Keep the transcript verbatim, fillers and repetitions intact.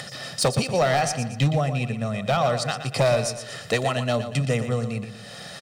So people are asking, do I need a million dollars? Not because they want to know, do they really need